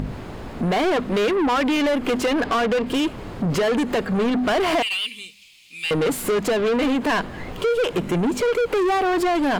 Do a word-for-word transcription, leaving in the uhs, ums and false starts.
मैं अपने modular kitchen order की जल्दी तकमील पर हैरान हूँ। मैंने सोचा भी नहीं था कि ये इतनी जल्दी तैयार हो जाएगा।